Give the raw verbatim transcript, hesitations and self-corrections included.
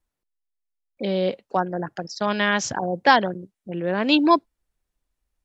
Eh, cuando las personas adoptaron el veganismo